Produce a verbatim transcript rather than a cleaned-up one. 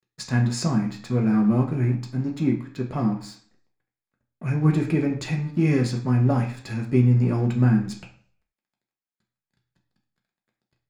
stand aside to allow Marguerite and the Duke to pass. I would have given ten years of my life to have been in the old man's